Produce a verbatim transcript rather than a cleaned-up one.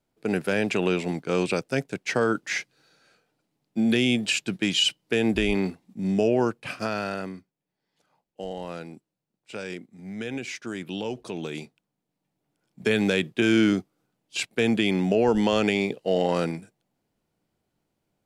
and evangelism goes, I think the church needs to be spending more time on, say, ministry locally than they do spending more money on